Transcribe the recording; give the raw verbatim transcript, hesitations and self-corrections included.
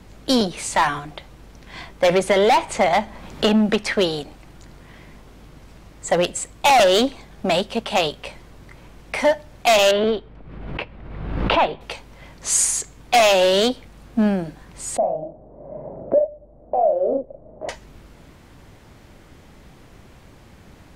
E sound. There is a letter in between. So it's A, make a cake. K, A, k, cake. S, A, m, same. B, A,